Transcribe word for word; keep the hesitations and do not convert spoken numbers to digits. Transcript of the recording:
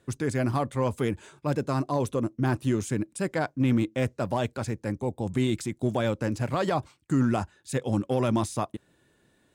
justiin siihen Hart Trophyin laitetaan Auston Matthewsin sekä nimi että vaikka sitten koko viiksi kuva, joten se raja kyllä se on olemassa.